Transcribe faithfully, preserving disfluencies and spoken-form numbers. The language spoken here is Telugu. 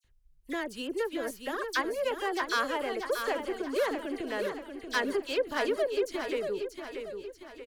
నా జీర్ణ వ్యవస్థ అన్ని రకాల ఆహారాలకు సర్దుకుంది అనుకుంటున్నాను, అందుకే భయం అనిపించట్లేదు.